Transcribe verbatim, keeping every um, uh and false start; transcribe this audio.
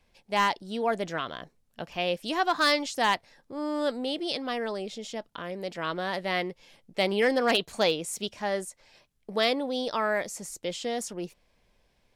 that you are the drama. Okay, if you have a hunch that mm, maybe in my relationship I'm the drama, then then you're in the right place, because when we are suspicious or we